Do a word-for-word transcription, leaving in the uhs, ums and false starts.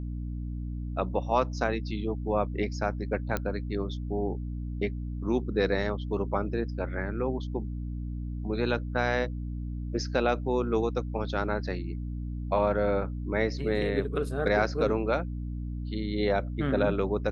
अब बहुत सारी चीजों को आप एक साथ इकट्ठा करके उसको एक रूप दे रहे हैं, उसको रूपांतरित कर रहे हैं लोग उसको। मुझे लगता है इस कला को लोगों तक पहुंचाना चाहिए। और अ, मैं जी जी इसमें बिल्कुल सर प्रयास बिल्कुल। करूंगा कि ये आपकी कला हम्म। लोगों तक